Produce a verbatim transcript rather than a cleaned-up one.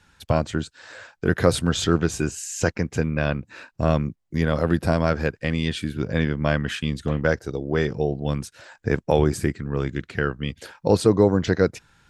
sponsors. Their customer service is second to none. Um, you know, every time I've had any issues with any of my machines, going back to the way old ones, they've always taken really good care of me. Also, go over and check out